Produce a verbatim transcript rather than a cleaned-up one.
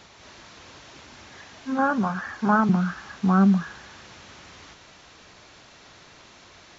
Мама, мама, мама.